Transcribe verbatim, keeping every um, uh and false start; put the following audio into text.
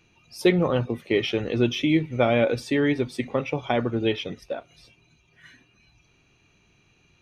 Signal amplification is achieved via a series of sequential hybridization steps.